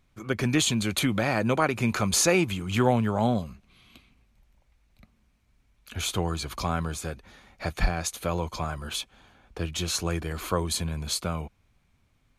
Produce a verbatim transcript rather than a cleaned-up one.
the conditions are too bad. Nobody can come save you. You're on your own. There's stories of climbers that have passed fellow climbers that just lay there frozen in the snow.